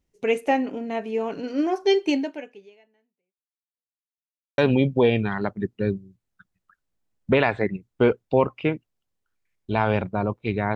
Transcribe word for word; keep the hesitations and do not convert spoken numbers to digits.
Prestan un avión, no no entiendo, pero que llegan antes. Es muy buena, la película es muy... Ve la serie, pe- porque la verdad lo que ella